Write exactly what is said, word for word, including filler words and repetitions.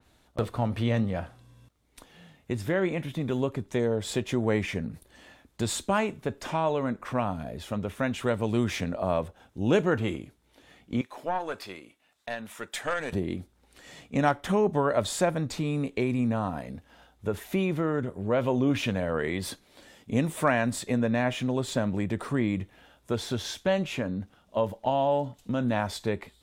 of Compiègne. It's very interesting to look at their situation. Despite the tolerant cries from the French Revolution of liberty, equality, and fraternity, in October of seventeen eighty-nine, the fevered revolutionaries in France in the National Assembly decreed the suspension of all monastic